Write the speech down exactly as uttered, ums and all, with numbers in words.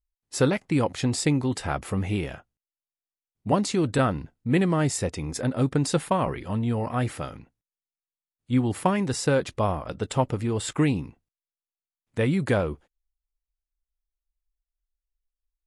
Select the option Single Tab from here. Once you're done, minimize settings and open Safari on your iPhone. You will find the search bar at the top of your screen. There you go.